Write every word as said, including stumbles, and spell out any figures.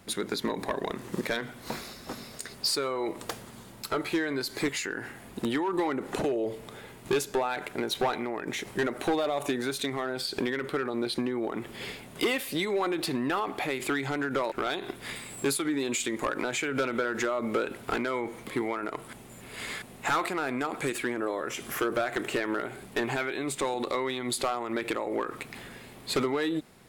with this mode part one, okay? So up here in this picture, you're going to pull this black and this white and orange. You're going to pull that off the existing harness and you're going to put it on this new one. If you wanted to not pay three hundred dollars, right? This will be the interesting part, and I should have done a better job, but I know people want to know. How can I not pay three hundred dollars for a backup camera and have it installed O E M style and make it all work? So the way